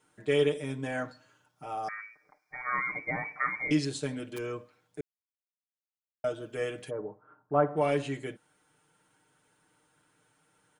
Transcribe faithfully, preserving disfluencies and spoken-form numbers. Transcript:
data in there. Uh, easiest thing to do is as a data table. Likewise, you could